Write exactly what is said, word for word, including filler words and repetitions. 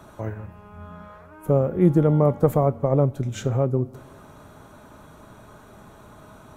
فإيدي لما ارتفعت بعلامة الشهادة